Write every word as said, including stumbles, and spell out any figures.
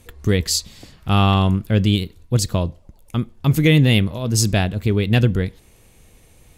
bricks, um, or the what's it called? I'm I'm forgetting the name. Oh, this is bad. Okay, wait, nether brick.